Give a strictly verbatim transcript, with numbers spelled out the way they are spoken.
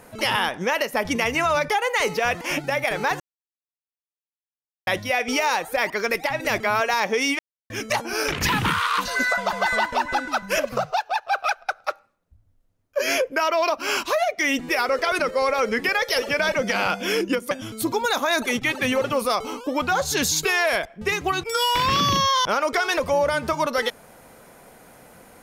ああ、まだ先何もわからないじゃん。だからまず先浴びよう。さあここで神の甲羅振り邪魔なるほど、早く行ってあの神の甲羅を抜けなきゃいけないのか。いや そ, そこまで早く行けって言われてもさ、ここダッシュして、でこれあの神の甲羅のところだけ